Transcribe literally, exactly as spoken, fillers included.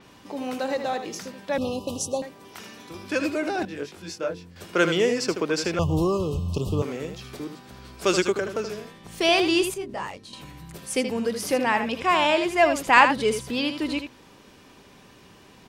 com o mundo ao redor. Isso, pra mim, é felicidade. Tudo tendo verdade, acho que felicidade. Pra mim é isso, eu poder sair na rua tranquilamente, tudo. Fazer o que eu quero fazer. Felicidade. Segundo o dicionário Michaelis, é o estado de espírito de